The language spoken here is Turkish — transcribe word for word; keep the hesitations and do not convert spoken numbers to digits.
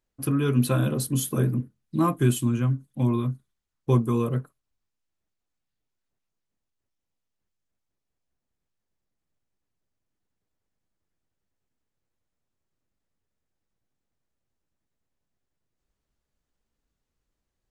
Hatırlıyorum, sen Erasmus'taydın. Ne yapıyorsun hocam orada hobi olarak?